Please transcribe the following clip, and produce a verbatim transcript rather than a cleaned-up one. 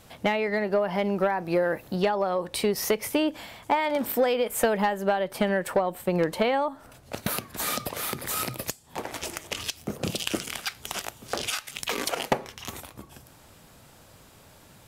Now you're going to go ahead and grab your yellow two sixty and inflate it so it has about a ten or twelve finger tail.